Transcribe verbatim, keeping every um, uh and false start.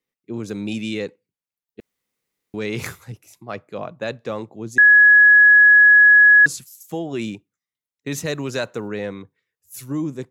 It was immediate. Way, like, my God, that dunk was, was fully, his head was at the rim, through the